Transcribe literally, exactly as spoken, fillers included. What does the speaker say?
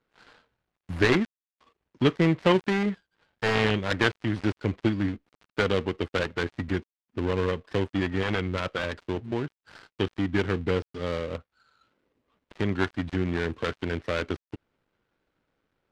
vase looking trophy, and I guess she was just completely set up with the fact that she gets the runner-up trophy again and not the actual Porsche. So she did her best uh, Ken Griffey Junior impression inside the